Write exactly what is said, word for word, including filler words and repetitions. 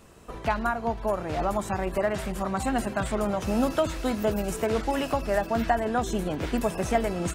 Camargo Correa. Vamos a reiterar esta información hace tan solo unos minutos. Tuit del Ministerio Público que da cuenta de lo siguiente. Tipo especial del Ministerio